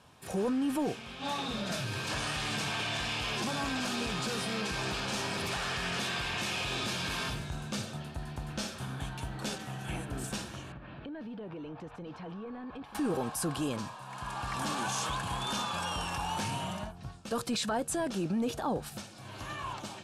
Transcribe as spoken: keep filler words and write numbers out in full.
Op hohem Niveau. Immer wieder gelingt es den Italienern, in Führung zu gehen. Doch die Schweizer geben nicht auf.